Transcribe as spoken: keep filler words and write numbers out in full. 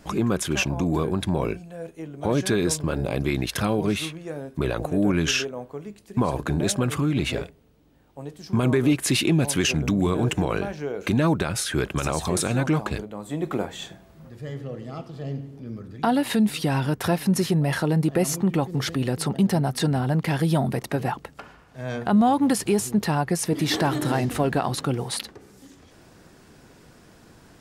auch immer zwischen Dur und Moll. Heute ist man ein wenig traurig, melancholisch, morgen ist man fröhlicher. Man bewegt sich immer zwischen Dur und Moll. Genau das hört man auch aus einer Glocke. Alle fünf Jahre treffen sich in Mechelen die besten Glockenspieler zum internationalen Carillon-Wettbewerb. Am Morgen des ersten Tages wird die Startreihenfolge ausgelost.